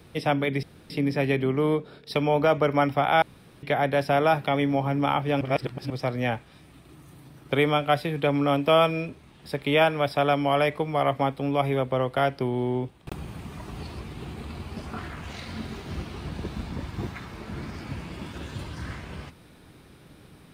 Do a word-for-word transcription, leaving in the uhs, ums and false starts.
sampai di sini saja dulu. Semoga bermanfaat. Jika ada salah, kami mohon maaf yang besar-besarnya. Terima kasih sudah menonton. Sekian, wassalamualaikum warahmatullahi wabarakatuh.